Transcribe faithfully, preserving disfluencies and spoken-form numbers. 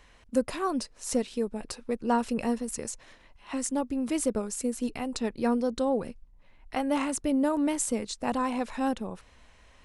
"The Count," said Hubert, with laughing emphasis, "has not been visible since he entered yonder doorway, and there has been no message that I have heard of."